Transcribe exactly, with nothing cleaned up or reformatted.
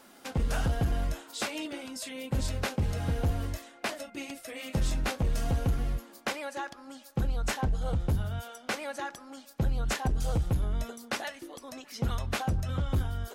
Popular, she mainstream cause she popular. Never be free cause she popular. Money on top of me, money on top of her. Money on top of me, money on top of her. Daddy fuck on me cause you know I'm popular.